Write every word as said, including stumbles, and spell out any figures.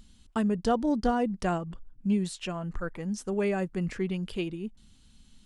"I'm a double-dyed dub," mused John Perkins, "the way I've been treating Katie."